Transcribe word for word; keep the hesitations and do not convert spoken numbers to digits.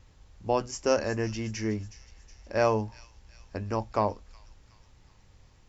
Monster Energy Drink Elle and Knockout